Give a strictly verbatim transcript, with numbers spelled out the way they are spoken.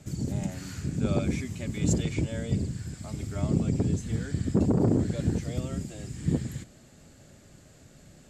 and the chute can be stationary on the ground like it is here. We've got a trailer that